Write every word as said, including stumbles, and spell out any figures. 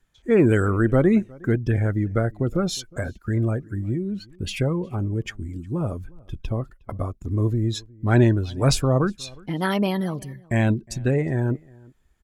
Hey there, everybody. Good to have you back with us at Greenlight Reviews, the show on which we love to talk about the movies. My name is Les Roberts. And I'm Ann Elder. And today, Ann,